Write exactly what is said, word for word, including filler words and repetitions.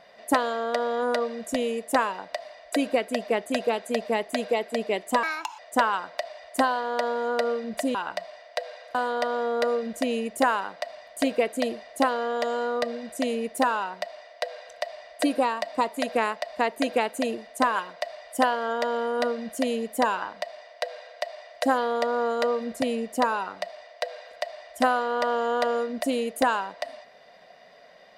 Tom Tita, Tika Tika Tika Tika Tika Tika Ta Ta, Tom Tita, Tom Tita, Tika Tika, Tom Tita, Tika Katika Katika Tita, Tom Tita, Tom Tita, Tom Tita.